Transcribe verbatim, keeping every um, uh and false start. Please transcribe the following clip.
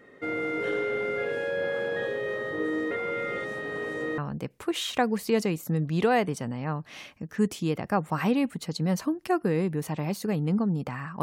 근데 push라고 쓰여져 있으면 밀어야 되잖아요. 그 뒤에다가 y를 붙여주면 성격을 묘사를 할 수가 있는 겁니다.